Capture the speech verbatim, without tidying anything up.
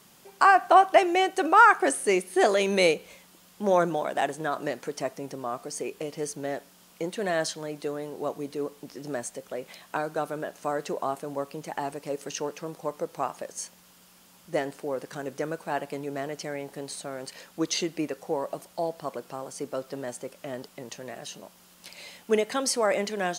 I thought they meant democracy, silly me. More and more, that has not meant protecting democracy. It has meant internationally doing what we do domestically. Our government far too often working to advocate for short-term corporate profits than for the kind of democratic and humanitarian concerns which should be the core of all public policy, both domestic and international. When it comes to our international